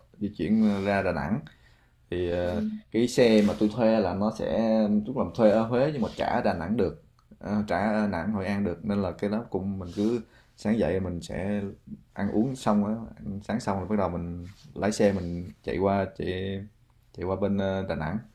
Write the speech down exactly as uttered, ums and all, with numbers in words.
di chuyển ra Đà Nẵng. Thì ừ. cái xe mà tôi thuê là nó sẽ tức là thuê ở Huế nhưng mà trả ở Đà Nẵng được, trả ở Đà Nẵng Hội An được, nên là cái đó cũng mình cứ sáng dậy mình sẽ ăn uống xong á, sáng xong rồi bắt đầu mình lái xe mình chạy qua chạy chạy qua bên Đà Nẵng.